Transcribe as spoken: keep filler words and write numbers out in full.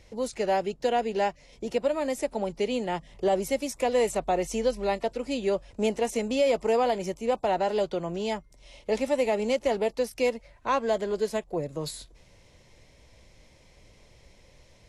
Búsqueda Víctor Ávila y que permanece como interina la vicefiscal de desaparecidos Blanca Trujillo, mientras se envía y aprueba la iniciativa para darle autonomía. El jefe de gabinete, Alberto Esquer, habla de los desacuerdos.